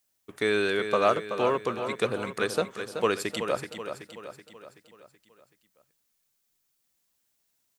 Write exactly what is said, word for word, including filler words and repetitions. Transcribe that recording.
que debe pagar por políticas de la empresa por ese equipaje.